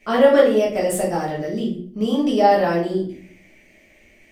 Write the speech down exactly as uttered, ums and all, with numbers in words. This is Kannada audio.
ಅರಮನೆಯ ಕೆಲಸಗಾರನಲ್ಲಿ ನೀಂದಿಯ ರಾಣಿ